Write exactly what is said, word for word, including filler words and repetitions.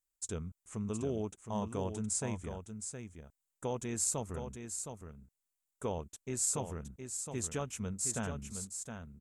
wisdom from the Lord, our God and Savior. God is sovereign. God is sovereign. God is sovereign. His judgment stands.